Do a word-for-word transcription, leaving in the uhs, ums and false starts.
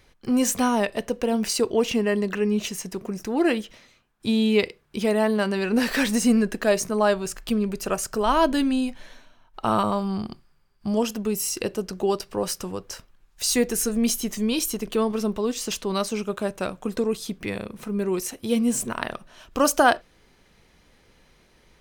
Не знаю, это прям все очень реально граничит с этой культурой, и я реально, наверное, каждый день натыкаюсь на лайвы с какими-нибудь раскладами. Um, может быть, этот год просто вот все это совместит вместе, и таким образом получится, что у нас уже какая-то культура хиппи формируется. Я не знаю. Просто